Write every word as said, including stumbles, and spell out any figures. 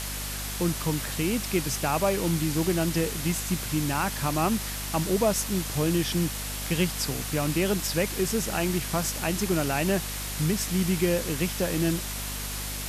Und konkret geht es dabei um die sogenannte Disziplinarkammer am obersten polnischen Gerichtshof. Ja, und deren Zweck ist es eigentlich fast einzig und alleine, missliebige RichterInnen